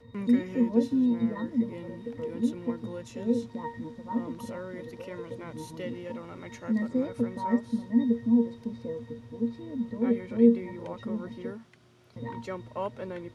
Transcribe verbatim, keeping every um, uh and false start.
Okay, hey, this is Maverick again, doing some more glitches. Um, sorry if the camera's not steady, I don't have my tripod in my friend's house. Now here's what you do, you walk over here, you jump up, and then you